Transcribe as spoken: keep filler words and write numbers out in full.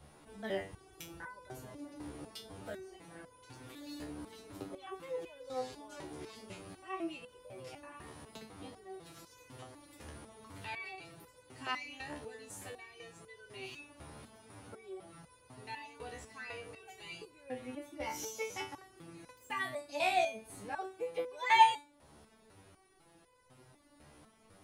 네. Kaya, what is Sanaya's middle name? Naya, what is Kaya's middle name? Stop it! No, what?